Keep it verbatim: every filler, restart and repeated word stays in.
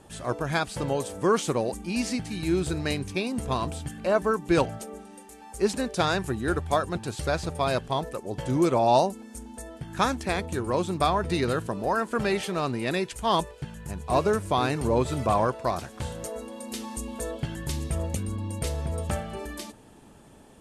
are perhaps the most versatile, easy to use and maintain pumps ever built. Isn't it time for your department to specify a pump that will do it all? Contact your Rosenbauer dealer for more information on the N H pump and other fine Rosenbauer products.